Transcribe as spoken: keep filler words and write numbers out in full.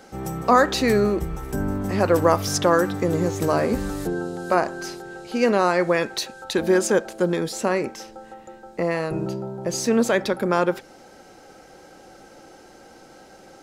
R two had a rough start in his life, but he and I went to visit the new site, and as soon as I took him out of